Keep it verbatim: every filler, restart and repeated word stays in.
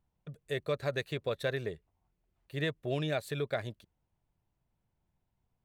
ଏ କଥା ଦେଖି ପଚାରିଲେ, କିରେ ପୁଣି ଆସିଲୁ କାହିଁକି ।